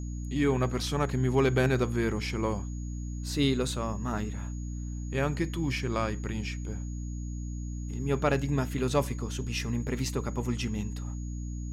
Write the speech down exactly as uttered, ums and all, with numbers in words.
Io una persona che mi vuole bene davvero ce l'ho. Sì, lo so, Mayra. E anche tu ce l'hai, principe. Il mio paradigma filosofico subisce un imprevisto capovolgimento.